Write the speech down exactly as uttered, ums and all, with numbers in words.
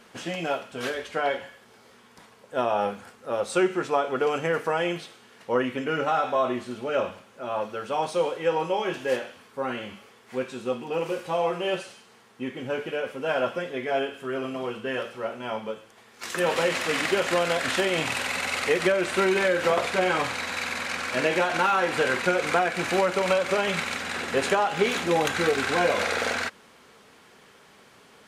Machine up to extract uh, uh, supers like we're doing here, frames, or you can do high bodies as well. Uh, there's also an Illinois depth frame, which is a little bit taller than this. You can hook it up for that. I think they got it for Illinois depth right now, but still, basically, you just run that machine. It goes through there, drops down, and they got knives that are cutting back and forth on that thing. It's got heat going to it as well.